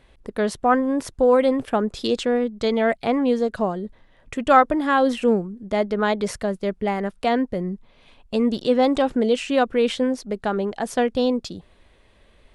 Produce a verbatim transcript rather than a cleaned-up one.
The correspondence poured in from theatre, dinner, and music hall to Torpenhow's room that they might discuss their plan of campaign in the event of military operations becoming a certainty.